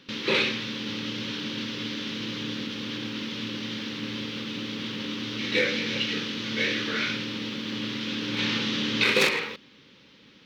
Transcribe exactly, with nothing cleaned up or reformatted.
Get me, mister. Major Brown.